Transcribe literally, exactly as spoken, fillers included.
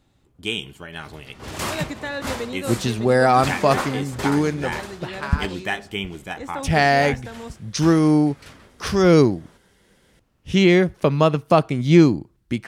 games. Right now it's only eight. Which is where I'm fucking doing the it was that game was that popular. Tag Drew Crew here for motherfucking you.